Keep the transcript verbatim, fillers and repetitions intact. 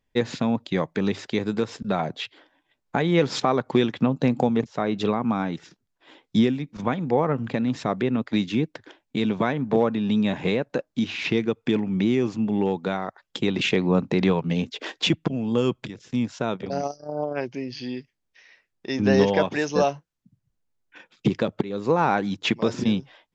direção aqui, ó, pela esquerda da cidade. Aí eles falam com ele que não tem como ele sair de lá mais. E ele vai embora, não quer nem saber, não acredita. Ele vai embora em linha reta e chega pelo mesmo lugar que ele chegou anteriormente. Tipo um loop, assim, sabe? Um... Ah, entendi. E daí ele fica preso Nossa, lá. fica preso lá. E tipo assim, Maneiro.